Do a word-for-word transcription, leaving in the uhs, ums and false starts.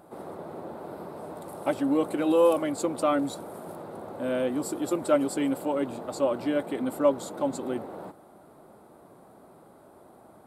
as you're working a low, I mean, sometimes uh, you'll see, sometimes you'll see in the footage I sort of jerk it and the frog's constantly